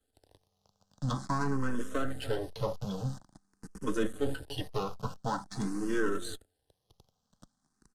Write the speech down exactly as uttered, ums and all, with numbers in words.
The Harley Manufacturing Company was a bookkeeper for fourteen years.